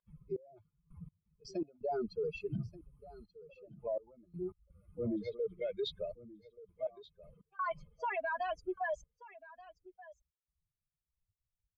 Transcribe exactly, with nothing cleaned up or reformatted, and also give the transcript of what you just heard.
Yeah. Send them down to us, you know. Send them down to us, you know. A lot of women, you know. Women just live by this car. Women just live by this car. Right. Sorry about that. It's reverse. Sorry about that. It's reverse.